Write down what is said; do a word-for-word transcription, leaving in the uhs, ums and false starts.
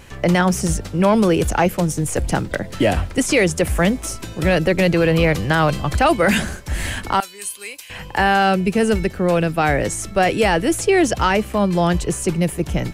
announces, normally it's iPhones in September. Yeah. This year is different. We're gonna they're gonna do it in here now in October, obviously, um, because of the coronavirus. But yeah, this year's iPhone launch is significant.